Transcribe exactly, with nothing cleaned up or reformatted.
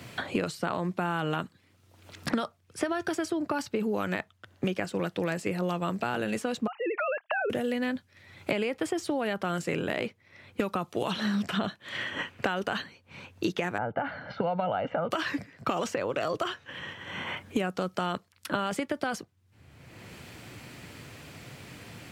jossa on päällä, no se vaikka se sun kasvihuone, mikä sulle tulee siihen lavan päälle, niin se olisi täydellinen. Eli että se suojataan silleen joka puolelta tältä ikävältä suomalaiselta kalseudelta. Ja tota, ää, sitten taas